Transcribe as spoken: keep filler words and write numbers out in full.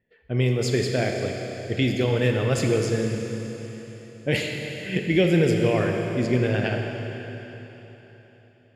I mean, let's face facts. Like, if he's going in, unless he goes in, I mean, if he goes in as a guard, he's gonna have